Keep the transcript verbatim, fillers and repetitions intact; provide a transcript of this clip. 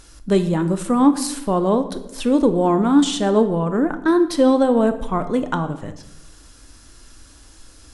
The younger frogs followed through the warmer, shallow water until they were partly out of it.